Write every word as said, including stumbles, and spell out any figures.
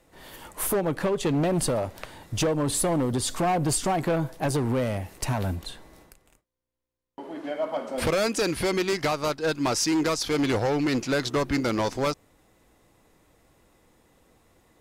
Former coach and mentor Jomo Sono described the striker as a rare talent. Friends and family gathered at Masinga's family home in Klerksdorp in the northwest